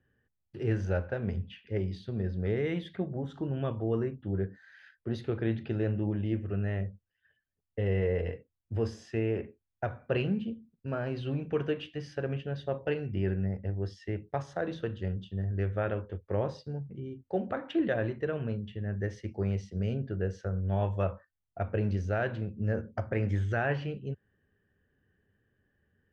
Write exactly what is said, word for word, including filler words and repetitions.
Exatamente, é isso mesmo. É isso que eu busco numa boa leitura. Por isso que eu acredito que lendo o livro, né, é, você aprende, mas o importante necessariamente não é só aprender, né? É você passar isso adiante, né? Levar ao teu próximo e compartilhar, literalmente, né? Desse conhecimento, dessa nova aprendizagem, né? Aprendizagem